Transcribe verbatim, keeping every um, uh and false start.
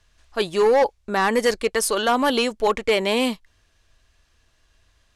ஐயோ, மேனேஜர் கிட்ட சொல்லாம லீவ் போட்டுட்டேனே.